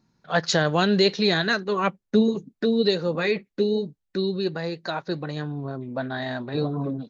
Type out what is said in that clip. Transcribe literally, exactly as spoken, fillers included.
अच्छा, वन देख लिया है ना, तो आप टू टू देखो भाई। टू टू भी भाई काफी बढ़िया बनाया है भाई।